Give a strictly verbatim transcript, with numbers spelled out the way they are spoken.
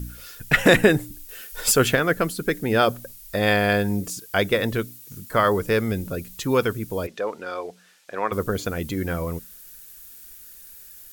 And so Chandler comes to pick me up, and I get into the car with him and like two other people I don't know and one other person I do know. And